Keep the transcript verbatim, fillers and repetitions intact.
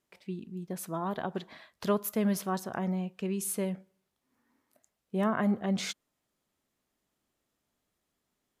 wie, wie das war, aber trotzdem, es war so eine gewisse, ja, ein, ein